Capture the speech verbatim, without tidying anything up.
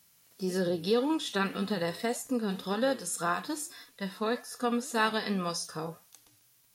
Diese Regierung stand unter der festen Kontrolle des Rates der Volkskommissare in Moskau.